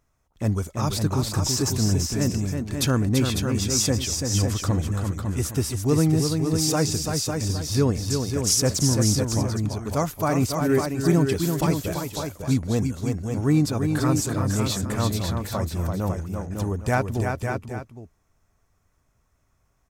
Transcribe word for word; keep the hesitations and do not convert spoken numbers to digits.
And with and obstacles with consistently impending, determination, determination is essential in overcoming them. It's this it's willingness, decisiveness, and resilience that sets Marines apart. With our fighting spirit, we don't just fight battles, we win them. Marines are the constant our nation counts on to fight the unknown through adaptable